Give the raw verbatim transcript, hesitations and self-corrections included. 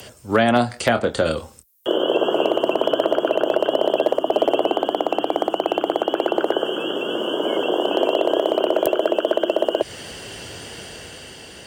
Rana Capito.